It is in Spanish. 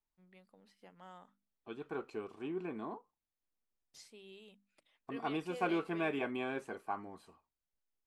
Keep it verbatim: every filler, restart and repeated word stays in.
bien cómo se llamaba. Oye, pero qué horrible, ¿no? Sí, pero A, a mí mira eso que es algo de, que me de- daría miedo de ser famoso.